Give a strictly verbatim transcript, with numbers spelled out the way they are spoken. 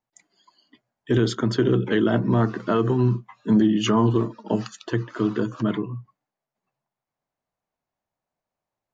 It is considered a landmark album in the genre of technical death metal.